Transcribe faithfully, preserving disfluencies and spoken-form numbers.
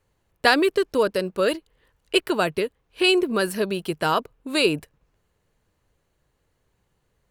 تمہِ تہٕ طوطن پٔرۍ اِکہٕ وٹہٕ ہیٚنٛدۍ مذہبی کِتاب وید۔